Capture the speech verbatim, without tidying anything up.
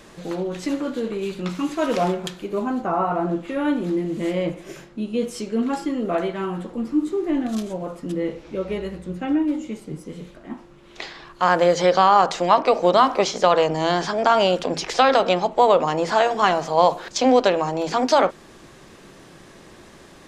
친구들이 좀 상처를 많이 받기도 한다라는 표현이 있는데 이게 지금 하신 말이랑 조금 상충되는 것 같은데 여기에 대해서 좀 설명해 주실 수 있으실까요? 아, 네. 제가 중학교, 고등학교 시절에는 상당히 좀 직설적인 화법을 많이 사용하여서 친구들이 많이 상처를